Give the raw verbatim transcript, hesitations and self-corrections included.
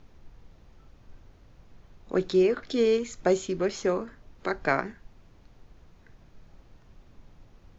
Окей, окей, спасибо, все, пока.